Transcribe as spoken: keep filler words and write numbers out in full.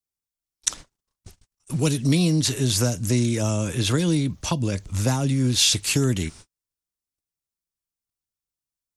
what it means is that the uh, Israeli public values security.